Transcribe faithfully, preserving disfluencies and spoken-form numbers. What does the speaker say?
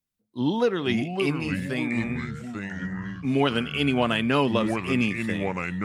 literally, literally anything, anything more than anyone I know loves anything. anything.